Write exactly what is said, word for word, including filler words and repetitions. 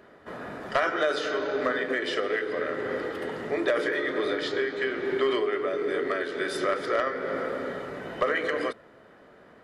قبل از شروع من این اشاره کنم، اون دفعه گذشته که دو دوره بنده مجلس رفتم، برای اینکه